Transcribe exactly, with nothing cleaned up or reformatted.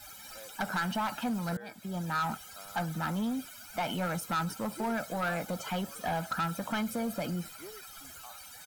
A contract can limit the amount of money that you're responsible for or the types of consequences that you